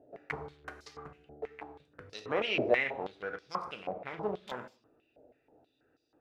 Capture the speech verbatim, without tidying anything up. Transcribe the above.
There's many examples where the customer comes in contact